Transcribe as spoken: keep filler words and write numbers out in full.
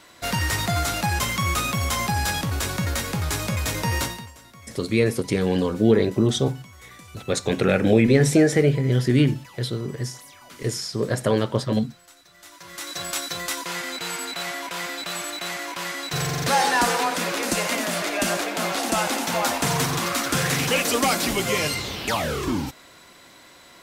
Estos bien, estos tienen una holgura incluso, los puedes controlar muy bien sin ser ingeniero civil. Eso es, es hasta una cosa muy... Ready to rock you again. One, two.